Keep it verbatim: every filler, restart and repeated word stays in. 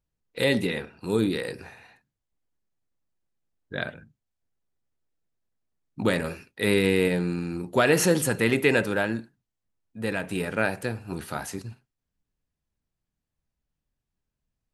El Yen, muy bien. Claro. Bueno, em, ¿cuál es el satélite natural de la Tierra? Este es muy fácil.